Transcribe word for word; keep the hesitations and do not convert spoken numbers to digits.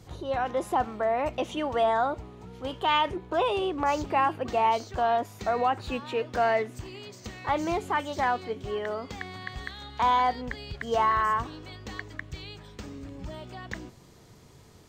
here on December, if you will, we can play Minecraft again cause, or watch YouTube because I miss hanging out with you. And yeah.